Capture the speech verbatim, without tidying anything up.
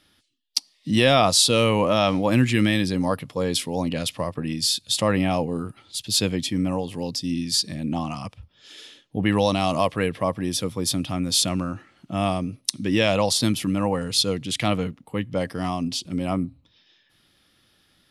Yeah. So, um, well, Energy Domain is a marketplace for oil and gas properties. Starting out, we're specific to minerals, royalties, and non-op. We'll be rolling out operated properties hopefully sometime this summer. Um, but yeah, it all stems from Mineralware. So just kind of a quick background. I mean, I'm